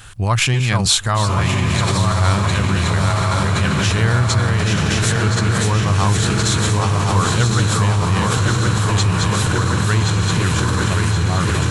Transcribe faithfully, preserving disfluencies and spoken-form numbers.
washing and scouring around everywhere, in chairs and tables stood before the houses, for every family, every person, for the great